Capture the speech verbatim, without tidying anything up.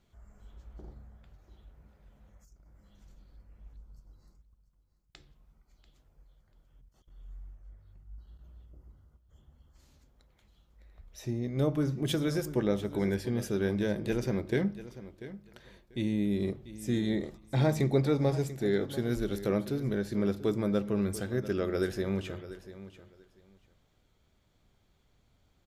Sí, no, pues muchas gracias por las recomendaciones, Adrián. Ya, ya las anoté. Y si, ajá, si encuentras más este, opciones de restaurantes, mira, si me las puedes mandar por mensaje, te lo agradecería mucho.